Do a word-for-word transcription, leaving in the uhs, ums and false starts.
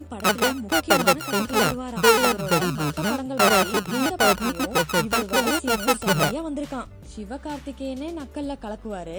படத்துல முக்கியமான கருத்து வருவாராம். மற்ற படங்கள் இந்த படத்துலயும் இவர் சரியா வந்திருக்கான். சிவகார்த்திகேயனே நக்கல்ல கலக்குவாரு.